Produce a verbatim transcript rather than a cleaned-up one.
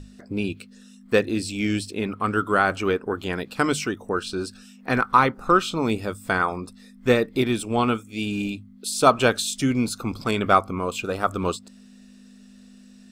technique that is used in undergraduate organic chemistry courses, and I personally have found that it is one of the subjects students complain about the most, or they have the most